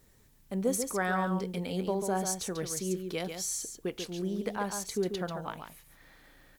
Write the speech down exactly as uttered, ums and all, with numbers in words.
And this, and this ground, ground enables us to receive gifts which lead us to eternal life.